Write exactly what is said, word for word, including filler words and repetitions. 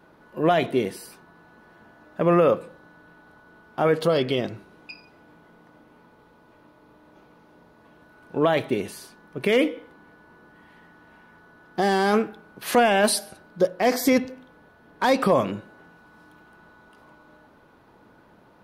like this. Have a look. I will try again. Like this. Okay? And press the exit icon.